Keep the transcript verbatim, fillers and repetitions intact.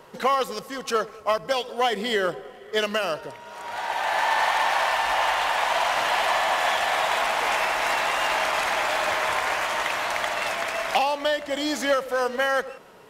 Cars of the future are built right here in America. I'll make it easier for America